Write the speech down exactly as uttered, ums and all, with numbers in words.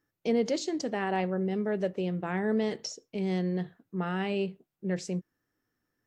In addition to that, I remember that the environment in my nursing